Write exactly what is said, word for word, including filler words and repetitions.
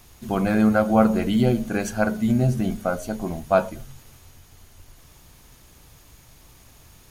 Dispone de una guardería y tres jardines de infancia con un patio.